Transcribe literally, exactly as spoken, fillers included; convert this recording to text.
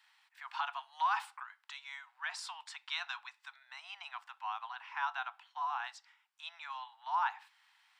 If you're part of a life group, do you wrestle together with the meaning of the Bible and how that applies in your life?